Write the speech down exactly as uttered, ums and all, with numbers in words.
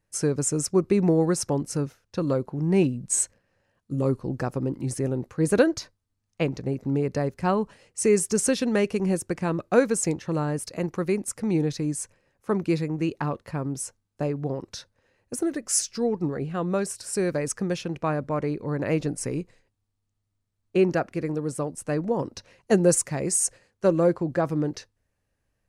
services would be more responsive to local needs. Local Government New Zealand President and Dunedin Mayor Dave Cull says decision-making has become over-centralised and prevents communities from getting the outcomes they want. Isn't it extraordinary how most surveys commissioned by a body or an agency end up getting the results they want? In this case, the local government